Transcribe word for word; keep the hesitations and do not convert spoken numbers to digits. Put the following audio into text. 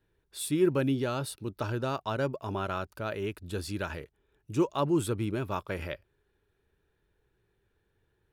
Sir بنی یاس متحدہ عرب امارات کا ایک جزیرہ ہے جو ابوظبی میں واقع ہے۔